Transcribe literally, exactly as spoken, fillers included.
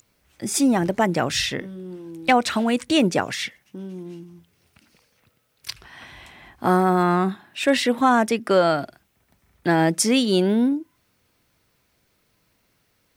信仰的绊脚石，要成为垫脚石。嗯，呃，说实话，这个呃指引